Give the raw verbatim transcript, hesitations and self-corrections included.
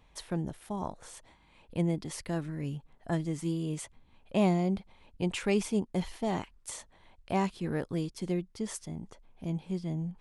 from the false in the discovery of disease and in tracing effects accurately to their distant and hidden